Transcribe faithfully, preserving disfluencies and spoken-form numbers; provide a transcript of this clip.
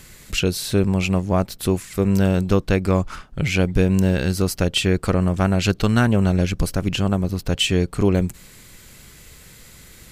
przez możnowładców do tego, żeby zostać koronowana, że to na nią należy postawić, że ona ma zostać królem.